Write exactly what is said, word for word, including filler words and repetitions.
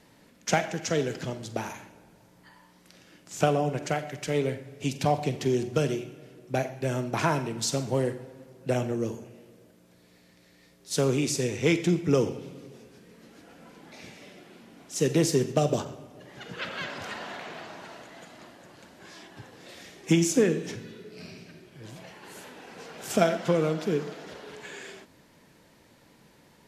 Tractor trailer comes by. Fellow on the tractor trailer, he's talking to his buddy back down behind him somewhere down the road. So he said, "Hey, Tupelo." Said, "This is Bubba." He said, fact what I'm saying.